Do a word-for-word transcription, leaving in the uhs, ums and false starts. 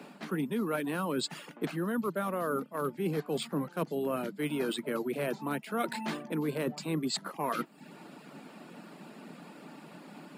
pretty new right now is, if you remember about our, our vehicles from a couple uh, videos ago, we had my truck and we had Tambi's car.